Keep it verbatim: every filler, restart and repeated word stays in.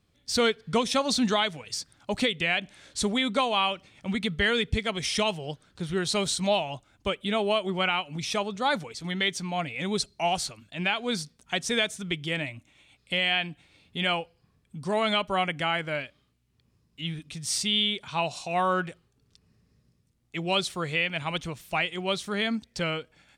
So it, go shovel some driveways. Okay, Dad. So we would go out, and we could barely pick up a shovel because we were so small. But you know what? We went out, and we shoveled driveways, and we made some money. And it was awesome. And that was, I'd say that's the beginning. And, you know, growing up around a guy that you could see how hard it was for him and how much of a fight it was for him to